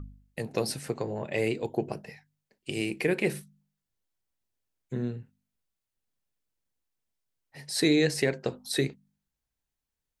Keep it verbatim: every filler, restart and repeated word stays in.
Entonces fue como, hey, ocúpate. Y creo que f- mm, sí, es cierto, sí.